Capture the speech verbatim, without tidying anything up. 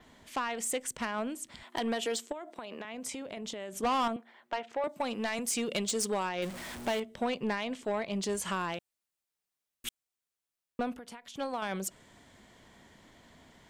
five to six pounds, and measures four point nine two inches long by four point nine two inches wide by zero point nine four inches high. Protection alarms